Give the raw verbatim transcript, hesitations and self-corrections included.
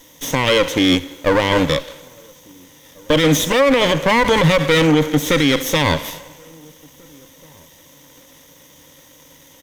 society around it. But in Smyrna, the problem had been with the city itself.